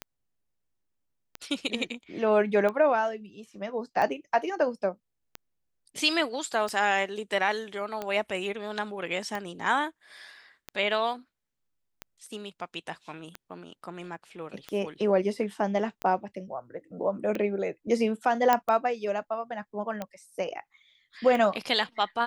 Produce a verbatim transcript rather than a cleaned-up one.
Lo, yo lo he probado y, y sí me gusta. ¿A ti, a ti no te gustó? Sí me gusta, o sea, literal, yo no voy a pedirme una hamburguesa ni nada, pero sí mis papitas con mi, con mi, con mi Es McFlurry que full. igual yo soy fan de las papas, tengo hambre, tengo hambre horrible. Yo soy fan de las papas y yo las papas me las como con lo que sea. Bueno, Es que las papas